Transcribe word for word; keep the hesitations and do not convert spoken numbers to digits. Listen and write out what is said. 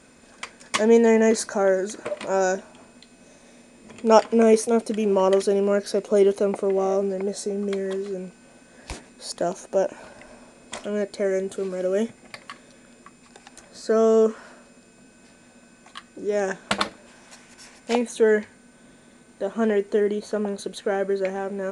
I mean, they're nice cars. Uh, not nice enough to be models anymore because I played with them for a while and they're missing mirrors and stuff. But I'm going to tear into them right away. So, yeah. Thanks for the one hundred thirty something subscribers I have now.